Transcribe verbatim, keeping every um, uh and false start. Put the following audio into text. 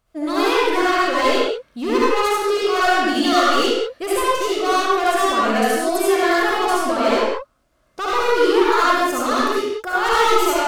नयाँ ग्राहकलाई यो प्रस्तुतिकरण दिनअघि यसलाई ठिक गर्नुपर्छ भनेर सोचेर मात्र बस्नुभयो। तपाईको यो आदतसँग ठिक्क